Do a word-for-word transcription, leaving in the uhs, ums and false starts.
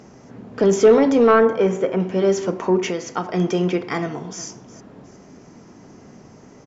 Consumer demand is the impetus for poachers of endangered animals.